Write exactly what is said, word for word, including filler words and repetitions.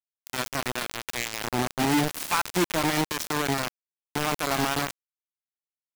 enfáticamente suben, levanta la mano.